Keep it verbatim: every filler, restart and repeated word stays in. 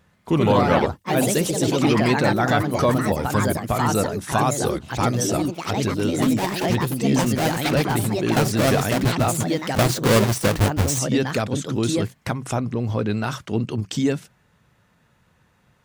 Guten Morgen, Gabo. Ein sechzig Kilometer langer Konvoi von gepanzerten Fahrzeugen, Panzer, Artillerie. Mit diesen schrecklichen Bildern sind wir eingeschlafen. Was, Gordon, ist seither passiert? Gab es größere Kampfhandlungen heute Nacht rund um Kiew?